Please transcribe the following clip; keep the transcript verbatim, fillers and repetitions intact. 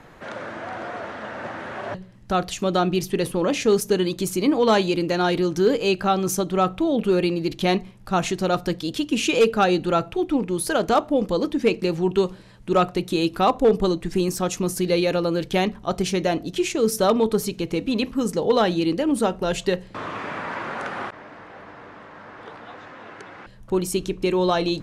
Tartışmadan bir süre sonra şahısların ikisinin olay yerinden ayrıldığı, E K'nın ise durakta olduğu öğrenilirken karşı taraftaki iki kişi E K'yı durakta oturduğu sırada pompalı tüfekle vurdu. Duraktaki E K pompalı tüfeğin saçmasıyla yaralanırken ateş eden iki şahıs da motosiklete binip hızla olay yerinden uzaklaştı. Polis ekipleri olayla ilgili